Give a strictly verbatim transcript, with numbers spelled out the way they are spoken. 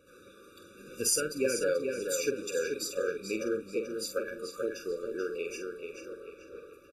The Santiago and its tributaries are major majors for agricultural irrigation.